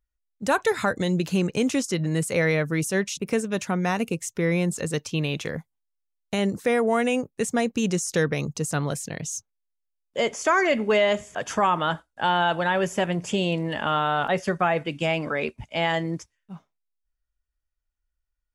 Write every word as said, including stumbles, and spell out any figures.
Doctor Hartman became interested in this area of research because of a traumatic experience as a teenager. And fair warning, this might be disturbing to some listeners. It started with a trauma. Uh, when I was seventeen, uh, I survived a gang rape. And